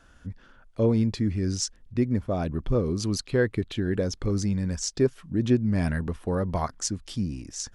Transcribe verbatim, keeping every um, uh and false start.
owing to his dignified repose, was caricatured as posing in a stiff, rigid manner before a box of keys.